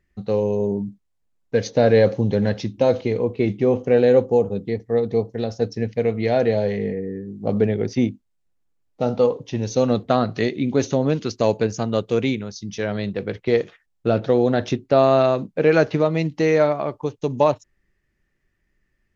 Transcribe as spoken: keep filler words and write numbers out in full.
per stare appunto in una città che, ok, ti offre l'aeroporto, ti offre, ti offre la stazione ferroviaria e va bene così. Tanto ce ne sono tante. In questo momento stavo pensando a Torino, sinceramente, perché la trovo una città relativamente a, a costo basso